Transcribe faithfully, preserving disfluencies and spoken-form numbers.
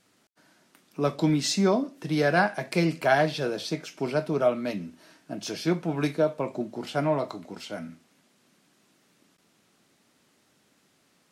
La Comissió triarà aquell que haja de ser exposat oralment, en sessió pública, pel concursant o la concursant.